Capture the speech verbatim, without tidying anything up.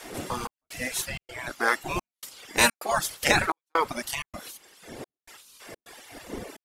uh, the H D unit back on, and of course get it on top of the canvas.